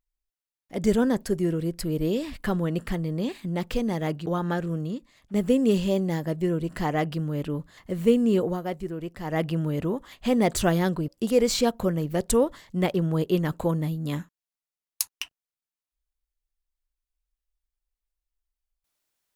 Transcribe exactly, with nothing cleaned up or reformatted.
Ndĩrona tũthiũrũrĩ twĩrĩ, kamwe nĩ kanene na kena rangi wa maruni, na thĩinĩ hena gathiũrũrĩ ka rangi mwerũ. Thĩinĩ wa gathiũrũrĩ ka rangi mwerũ, hena triangle igĩrĩ cia kona ithatũ na ĩmwe ĩna kona inya.